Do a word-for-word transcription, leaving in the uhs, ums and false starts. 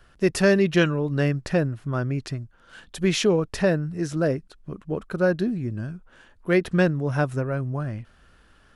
The Attorney-General named ten for my meeting. To be sure, ten is late, but what could I do, you know? Great men will have their own way.